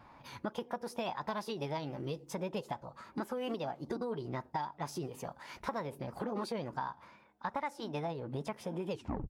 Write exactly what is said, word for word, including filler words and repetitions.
まあ、結果として新しいデザインがめっちゃ出てきたと。まあ、そういう意味では意図通りになったらしいんですよ。ただですね、これ面白いのが、新しいデザインをめちゃくちゃ出てきた。